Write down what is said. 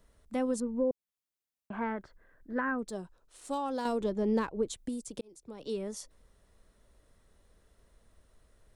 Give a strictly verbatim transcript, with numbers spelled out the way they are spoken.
There was a roar ahead, louder, far louder than that which beat against my ears.